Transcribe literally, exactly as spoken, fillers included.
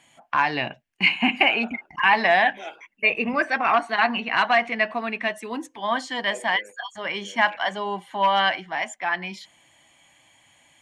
Alle. Ich alle. Ich muss aber auch sagen, ich arbeite in der Kommunikationsbranche. Das heißt Okay. also, ich habe also vor ich weiß gar nicht